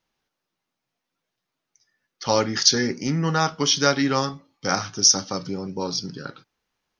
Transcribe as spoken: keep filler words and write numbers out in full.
تاریخچه این نوع نقاشی در ایران به عهد صفویان باز میگردد.